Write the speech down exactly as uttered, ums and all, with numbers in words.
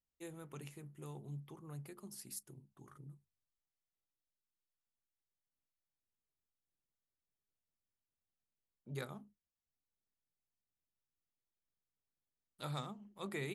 Dime, por ejemplo, un turno. ¿En qué consiste un turno? Ya. Ajá. Ok.